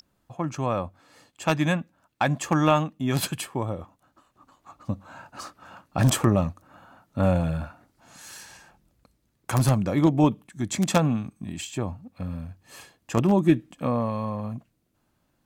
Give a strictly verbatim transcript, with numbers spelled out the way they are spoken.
헐 좋아요. 차디는 안촐랑이어서 좋아요. 안촐랑. 에. 감사합니다. 이거 뭐 그 칭찬이시죠? 에. 저도 뭐 이렇게 어,